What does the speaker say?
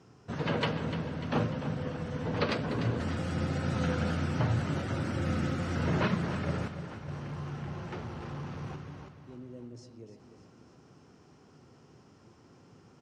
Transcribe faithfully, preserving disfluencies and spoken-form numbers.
Yenilenmesi gerekiyor.